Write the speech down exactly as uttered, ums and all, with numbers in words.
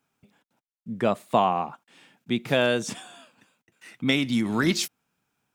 guffaw because... Made you reach